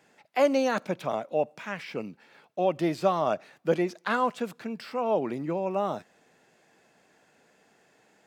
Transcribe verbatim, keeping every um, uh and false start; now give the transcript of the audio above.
Any appetite or passion or desire that is out of control in your life,